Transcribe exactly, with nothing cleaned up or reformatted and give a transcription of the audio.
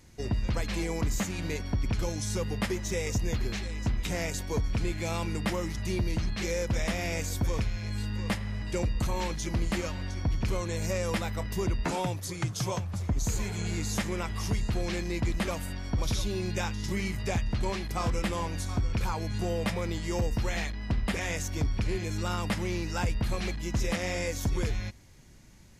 Right there on the cement, the ghost of a bitch ass nigga. Casper, nigga, I'm the worst demon you could ever ask for. Don't conjure me up. You burning hell like I put a bomb to your truck. Insidious when I creep on a nigga enough. Machine dot, breathe dot, gunpowder lungs. Powerball money off rap. Basking in the lime green light, come and get your ass whipped.